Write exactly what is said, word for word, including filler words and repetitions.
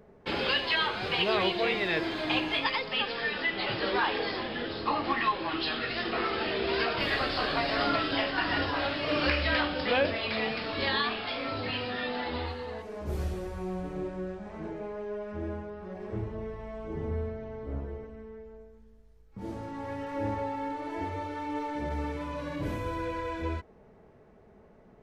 No, upoinit. Exit Space Cruiser to the right. Bubulungan siya sa isla. Good job, Space Ranger. Yeah.